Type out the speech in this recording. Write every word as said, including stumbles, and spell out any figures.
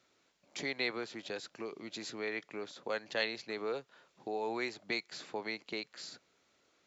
three neighbours which is clo which is very close. One Chinese neighbour who always bakes for me cakes.